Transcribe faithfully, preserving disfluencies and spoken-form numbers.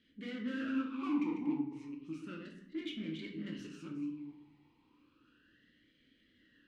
There are a hundred things he said, which made it necessary.